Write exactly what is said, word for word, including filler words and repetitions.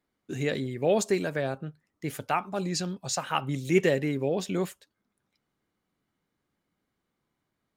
her i vores del af verden, det fordamper ligesom, og så har vi lidt af det i vores luft.